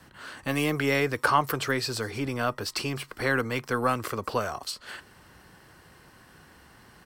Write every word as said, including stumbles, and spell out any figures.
In the N B A, the conference races are heating up as teams prepare to make their run for the playoffs.